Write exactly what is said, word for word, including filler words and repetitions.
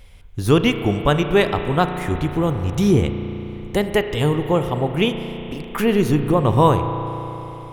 যদি কোম্পানীটোৱে আপোনাক ক্ষতিপূৰণ নিদিয়ে তেন্তে তেওঁলোকৰ সামগ্ৰী বিক্ৰীৰ যোগ্য নহয়।